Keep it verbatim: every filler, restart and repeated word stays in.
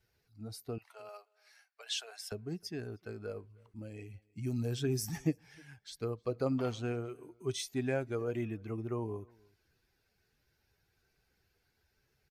настолько большое событие тогда в моей юной жизни, что потом даже учителя говорили друг другу: